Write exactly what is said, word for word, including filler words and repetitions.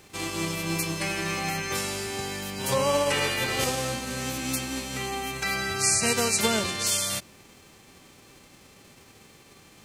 Say those words.